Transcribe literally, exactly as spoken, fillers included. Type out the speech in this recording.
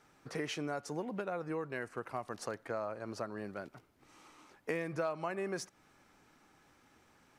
presentation that's a little bit out of the ordinary for a conference like uh, Amazon reInvent. And uh, my name is